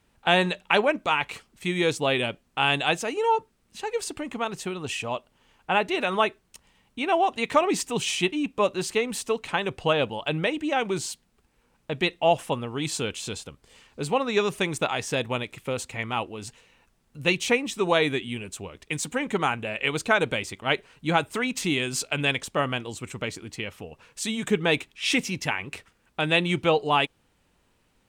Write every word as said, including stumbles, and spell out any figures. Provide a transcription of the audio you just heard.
And I went back a few years later, and I'd say, you know what, should I give Supreme Commander two another shot? And I did, and I'm like, you know what, the economy's still shitty, but this game's still kind of playable. And maybe I was a bit off on the research system. As one of the other things that I said when it first came out was, they changed the way that units worked. In Supreme Commander, it was kind of basic, right? You had three tiers, and then experimentals, which were basically tier four. So you could make shitty tank, and then you built, like,